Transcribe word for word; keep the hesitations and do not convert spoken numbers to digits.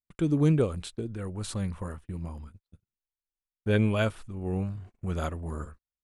to the window and stood there whistling for a few moments, then left the room without a word.